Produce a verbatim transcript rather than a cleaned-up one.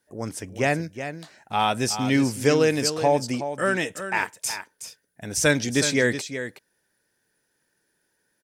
once again. Once again uh, this uh, new this villain new is villain called is the called Earn It Act. Act. And the Senate Judiciary... Judiciary